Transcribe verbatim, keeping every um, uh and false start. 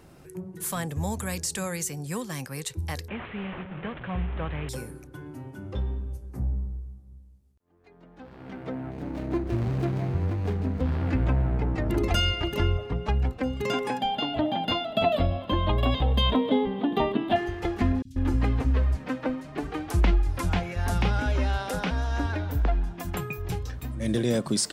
Find more great stories in your language at s b s dot com dot a u. Endelea kuisikia